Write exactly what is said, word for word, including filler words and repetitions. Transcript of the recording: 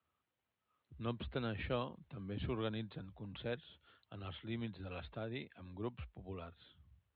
No obstant això, també s'organitzen concerts en els límits de l'estadi amb grups populars.